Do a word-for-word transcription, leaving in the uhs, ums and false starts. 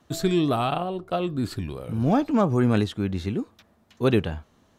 লাল কাল দিছিলোঁ আৰু মই তোমাৰ ভৰি মালিচ কৰি দিছিলোঁ অ' দেউতা